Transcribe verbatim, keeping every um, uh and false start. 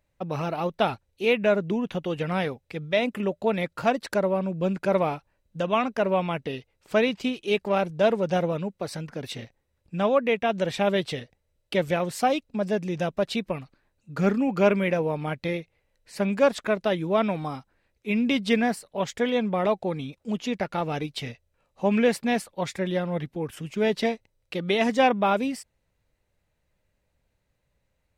બહાર આવતા એ ડર દૂર થતો જણાયો કે બેંક લોકોને ખર્ચ કરવાનું બંધ કરવા, દબાણ કરવા માટે ફરીથી એકવાર દર વધારવાનું પસંદ કરશે. નવો ડેટા દર્શાવે છે કે વ્યાવસાયિક મદદ લીધા પછી પણ ઘરનું ઘર મેળવવા માટે સંઘર્ષ કરતા યુવાનોમાં ઇન્ડિજિનસ ઓસ્ટ્રેલિયન બાળકોની ઊંચી ટકાવારી છે. હોમલેસનેસ ઓસ્ટ્રેલિયાનો રિપોર્ટ સૂચવે છે કે બે હજાર બાવીસ